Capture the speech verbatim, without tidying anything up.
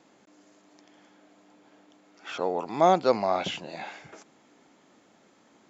шаурма домашняя